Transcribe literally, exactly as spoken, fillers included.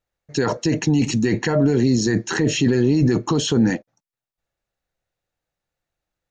Directeur technique des câbleries et tréfileries de Cossonay.